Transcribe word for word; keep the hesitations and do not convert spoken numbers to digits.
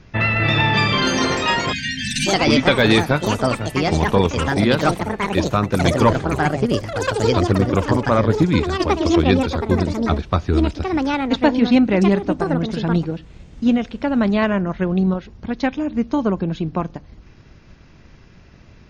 Quinta Calleja, como todos los días, como todos los días está ante el micrófono para recibir ante el micrófono para recibir a cuantos oyentes acuden al espacio de nuestra ciudad. Espacio siempre abierto para nuestros amigos y en el que cada mañana nos reunimos para charlar de todo lo que nos importa.